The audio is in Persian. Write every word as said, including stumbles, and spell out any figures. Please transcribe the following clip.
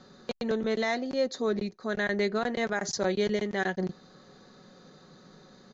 بین‌المللی تولید کنندگان وسایل نقلیه